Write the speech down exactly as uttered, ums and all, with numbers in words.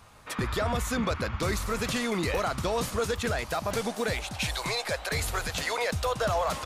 Te cheamă sâmbătă, doisprezece iunie, ora douăsprezece la etapa pe București și duminică treisprezece iunie, tot de la ora